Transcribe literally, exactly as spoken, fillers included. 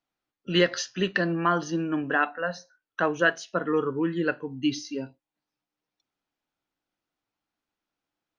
Li expliquen mals innombrables causats per l'orgull i la cobdícia.